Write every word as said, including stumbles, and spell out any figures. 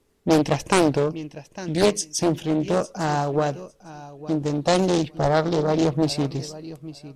Mientras tanto, Dietz se enfrentó a Awadh, intentando dispararle varios misiles.